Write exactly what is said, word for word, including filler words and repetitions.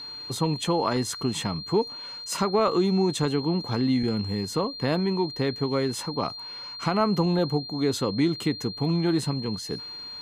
송초 아이스쿨 샴푸, 사과 의무자조금 관리위원회에서 대한민국 대표과일 사과, 하남 동네 복국에서 밀키트 복요리 삼 종 세트,